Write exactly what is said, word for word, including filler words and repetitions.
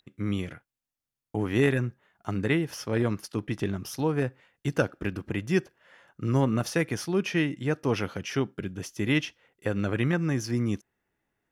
мир. Уверен, Андрей в своем вступительном слове и так предупредит, но на всякий случай я тоже хочу предостеречь и одновременно извиниться.